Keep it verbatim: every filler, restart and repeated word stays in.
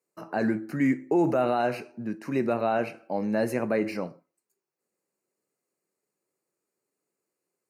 a le plus haut barrage de tous les barrages en Azerbaïdjan.